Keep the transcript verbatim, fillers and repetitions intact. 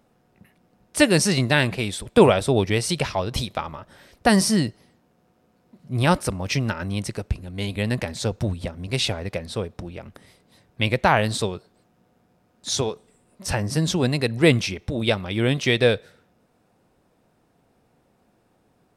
这个事情当然可以说，对我来说，我觉得是一个好的体罚嘛。但是你要怎么去拿捏这个平衡？每个人的感受不一样，每个小孩的感受也不一样，每个大人所所产生出的那个 range 也不一样嘛。有人觉得